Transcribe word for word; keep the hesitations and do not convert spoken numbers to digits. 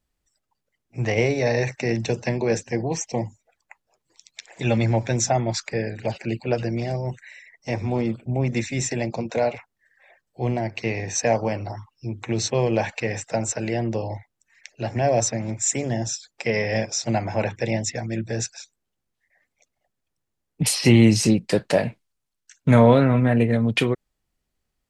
De ella es que yo tengo este gusto y lo mismo pensamos que las películas de miedo es muy, muy difícil encontrar una que sea buena. Incluso las que están saliendo, las nuevas en cines, que es una mejor experiencia mil veces. Sí, sí, total. No, no me alegra mucho.